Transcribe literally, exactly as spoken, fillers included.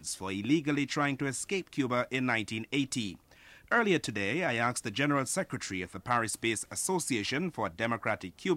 for illegally trying to escape Cuba in nineteen eighty. Earlier today, I asked the General Secretary of the Paris-based Association for Democratic Cuba